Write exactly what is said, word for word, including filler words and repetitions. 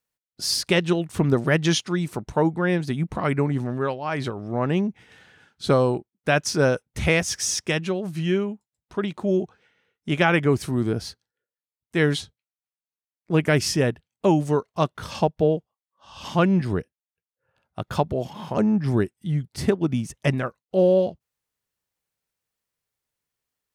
scheduled from the registry for programs that you probably don't even realize are running. So that's a task schedule view. Pretty cool. You got to go through this. There's, like I said, over a couple hundred, a couple hundred utilities, and they're all